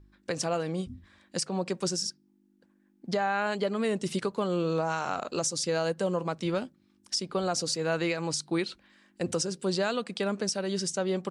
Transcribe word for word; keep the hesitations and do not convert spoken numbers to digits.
pensara de mí. Es como que pues es, ya, ya no me identifico con la, la sociedad heteronormativa, sí con la sociedad, digamos, queer. Entonces, pues ya lo que quieran pensar ellos está bien,